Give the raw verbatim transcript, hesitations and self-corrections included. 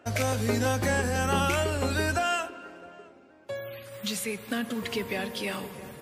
कभी ना कहना अलविदा, जिसे इतना टूट के प्यार किया हो